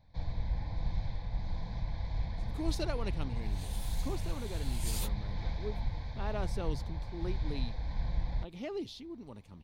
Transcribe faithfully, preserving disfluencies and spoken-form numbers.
Of course they don't want to come here anymore. Of course they want to go to New Zealand or America. We've made ourselves completely... Like, hellish. She wouldn't want to come